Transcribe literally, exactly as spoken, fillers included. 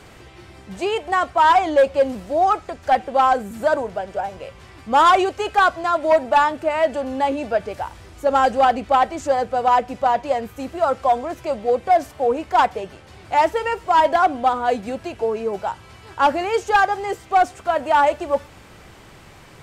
जीत ना पाए लेकिन वोट कटवा जरूर बन जाएंगे। महायुति का अपना वोट बैंक है जो नहीं बटेगा। समाजवादी पार्टी, शरद पवार की पार्टी, एनसीपी और कांग्रेस के वोटर्स को ही काटेगी। ऐसे में फायदा महायुति को ही होगा। अखिलेश यादव ने स्पष्ट कर दिया है कि वो